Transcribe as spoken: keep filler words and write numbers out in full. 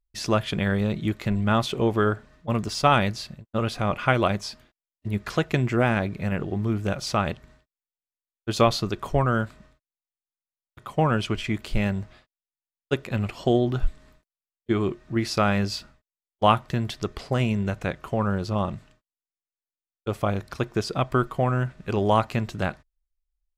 selection area, you can mouse over one of the sides and notice how it highlights, and you click and drag and it will move that side. There's also the corner the corners which you can click and hold to resize locked into the plane that that corner is on. So if I click this upper corner, it'll lock into that